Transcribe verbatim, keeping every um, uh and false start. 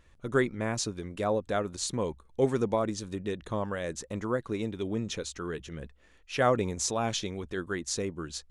A great mass of them galloped out of the smoke, over the bodies of their dead comrades, and directly into the Winchester regiment, shouting and slashing with their great sabers.